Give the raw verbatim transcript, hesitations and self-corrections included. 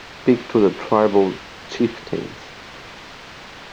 Speak to the tribal chieftains.